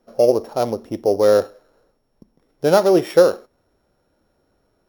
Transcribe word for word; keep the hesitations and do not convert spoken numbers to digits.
all the time with people where they're not really sure.